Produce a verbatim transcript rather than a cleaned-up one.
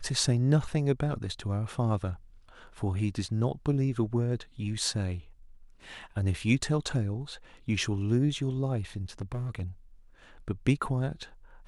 to say nothing about this to our father, for he does not believe a word you say. And if you tell tales, you shall lose your life into the bargain. But be quiet,